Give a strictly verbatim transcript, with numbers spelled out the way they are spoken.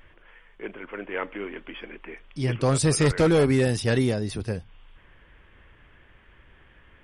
entre el Frente Amplio y el P I C N T. Y entonces esto lo evidenciaría, dice usted.